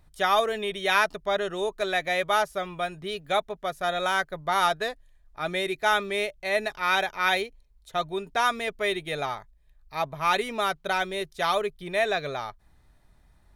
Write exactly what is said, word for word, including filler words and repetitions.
चाउर निर्यात पर रोक लगयबा संबंधी गप पसरलाक बाद अमेरिका मे एनआरआई छगुन्तामे पड़ि गेलाह आ भारी मात्रामे चाउर कीनए लगलाह।